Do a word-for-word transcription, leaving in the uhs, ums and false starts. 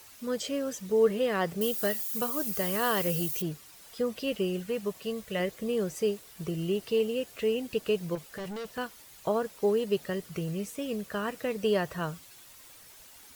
मुझे उस बूढ़े आदमी पर बहुत दया आ रही थी क्योंकि रेलवे बुकिंग क्लर्क ने उसे दिल्ली के लिए ट्रेन टिकट बुक करने का और कोई विकल्प देने से इनकार कर दिया था।